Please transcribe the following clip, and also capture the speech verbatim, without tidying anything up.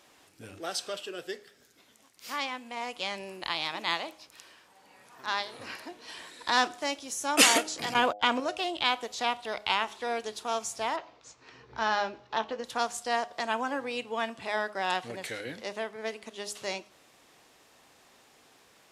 Yeah. Last question, I think. Hi, I'm Meg, and I am an addict. I, um, thank you so much. And I, I'm looking at the chapter after the twelve steps, um, after the twelve step, and I want to read one paragraph. And okay. If, if everybody could just think.